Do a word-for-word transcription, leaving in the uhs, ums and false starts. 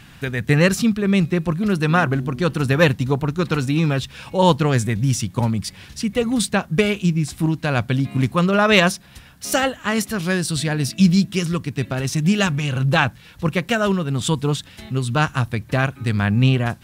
de detener simplemente porque uno es de Marvel, porque otro es de Vértigo, porque otro es de Image, otro es de D C Comics. Si te gusta, ve y disfruta la película y cuando la veas, sal a estas redes sociales y di qué es lo que te parece, di la verdad, porque a cada uno de nosotros nos va a afectar de manera